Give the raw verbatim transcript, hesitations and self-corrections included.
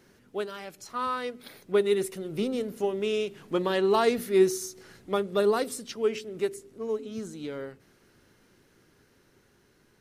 When I have time, when it is convenient for me, when my life is, my, my life situation gets a little easier,